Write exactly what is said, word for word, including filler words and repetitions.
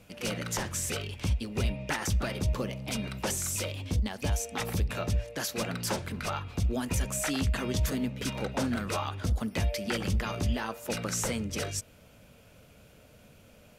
Get a taxi, it went past but it put it in reverse. Now that's Africa, that's what I'm talking about. One taxi carries twenty people on a route. Conductor yelling out loud for passengers.